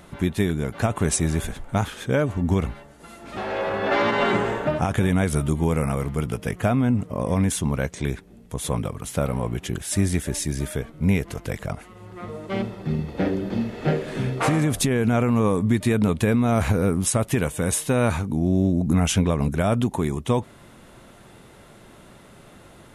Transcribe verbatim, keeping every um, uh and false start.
Pitaju ga, kako je Sizife? Ah, evo, guram. A kad je najzad ugurao na vrh brda taj kamen, oni su mu rekli, po svom dobro starom običaju, Sizife, Sizife, nije to taj kamen. Sizif će naravno biti jedna od tema satira festa u našem glavnom gradu koji je u toku.